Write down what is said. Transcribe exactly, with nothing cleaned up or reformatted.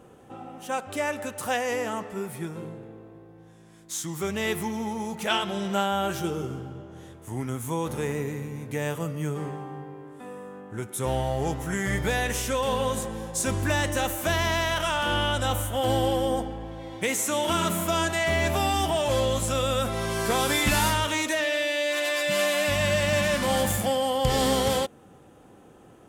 J'ai quelques traits un peu vieux. Souvenez-vous qu'à mon âge, vous ne vaudrez guère mieux. Le temps aux plus belles choses se plaît à faire un affront et saura faner vos roses comme il a ridé mon front.